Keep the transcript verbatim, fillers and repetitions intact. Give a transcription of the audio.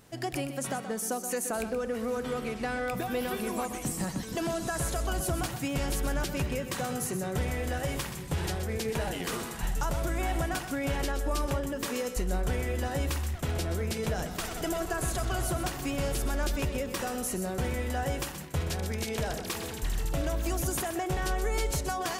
Good thing for stop the success, although the road rugged and rough, me no give up. The amount of struggle, so my fears, man, I forgive thanks in a real life, in a real life. I pray, man, I pray, and I go and hold the faith in a real life, in a real life. The amount of struggle, so my fears, man, I forgive thanks in a real life, in a real life. Enough used to say me not rich, now I